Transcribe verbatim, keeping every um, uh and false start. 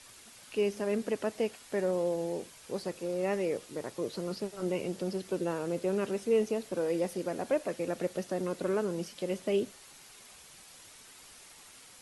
que estaba en Prepatec, pero, o sea, que era de Veracruz o no sé dónde, entonces pues la metieron a residencias, pero ella se iba a la prepa, que la prepa está en otro lado, ni siquiera está ahí.